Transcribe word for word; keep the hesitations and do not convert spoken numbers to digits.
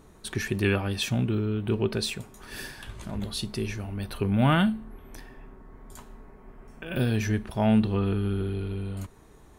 parce que je fais des variations de, de rotation. En densité, je vais en mettre moins. Euh, je vais prendre... Euh,